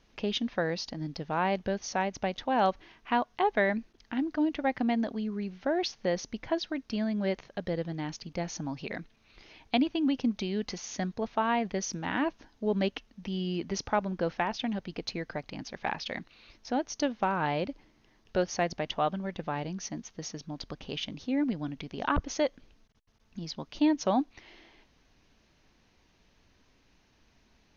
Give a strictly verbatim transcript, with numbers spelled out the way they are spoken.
multiplication first and then divide both sides by twelve. However, I'm going to recommend that we reverse this because we're dealing with a bit of a nasty decimal here. Anything we can do to simplify this math will make the this problem go faster and help you get to your correct answer faster. So let's divide both sides by twelve, and we're dividing since this is multiplication here. We want to do the opposite. These will cancel.